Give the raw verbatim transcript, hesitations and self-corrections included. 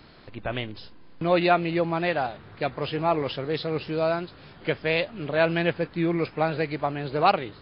equipaments. No hi ha millor manera que aproximar els serveis als ciutadans que fer realment efectius els plans d'equipaments de barris.